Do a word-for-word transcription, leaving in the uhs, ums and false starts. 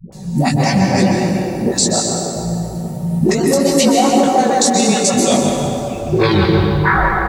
That happened. Yes, sir. Did you think you want to have experience of love?